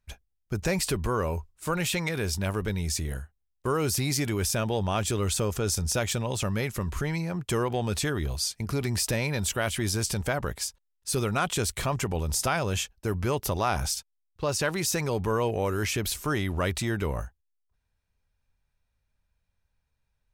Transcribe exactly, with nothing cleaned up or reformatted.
But thanks to Burrow, furnishing it has never been easier. Burrow's easy-to-assemble modular sofas and sectionals are made from premium, durable materials, including stain and scratch-resistant fabrics. So they're not just comfortable and stylish, they're built to last. Plus, every single Burrow order ships free right to your door.